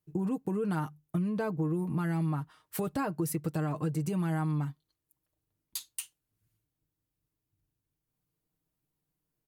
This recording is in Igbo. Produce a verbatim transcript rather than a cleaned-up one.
urukpuru na ndagwurugwu mara mma. Foto a gosipụtara ọdịdị mara mma.